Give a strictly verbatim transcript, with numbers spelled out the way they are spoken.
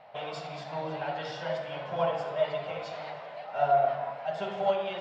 City schools, and I just stress the importance of education. Uh, I took four years